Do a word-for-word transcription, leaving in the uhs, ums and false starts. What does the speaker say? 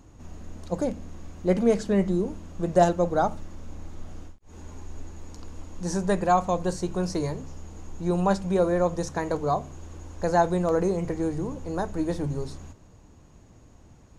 Okay, let me explain it to you with the help of graph. This is the graph of the sequence A N. You must be aware of this kind of graph because I have been already introduced you in my previous videos.